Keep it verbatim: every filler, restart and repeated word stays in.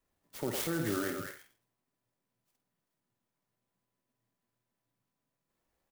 for surgery.